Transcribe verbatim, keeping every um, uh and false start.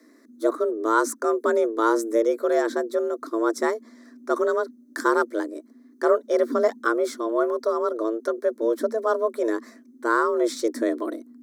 যখন bus company বাস দেরি করে আসার জন্য ক্ষমা চায় তখন আমার খারাপ লাগে, কারণ এর ফলে আমি সময় মতো আমার গন্তব্যে পৌঁছতে পারবো কিনা তাও নিশ্চিত হয়ে পড়ে।